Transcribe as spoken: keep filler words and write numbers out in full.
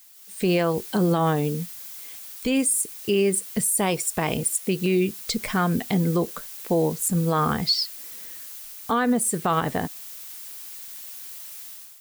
feel alone. This is a safe space for you to come and look for some light. I'm a survivor.